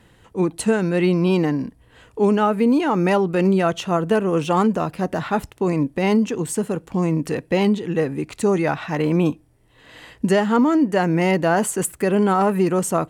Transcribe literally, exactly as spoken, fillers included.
و تمرین نینن و ناوینیا ملبن یا چارده روژان داکت هفت پوینت پنج و صفر پوینت پنج لویکتوریا حریمی. ده همان دمه ده سستگرنا ویروسا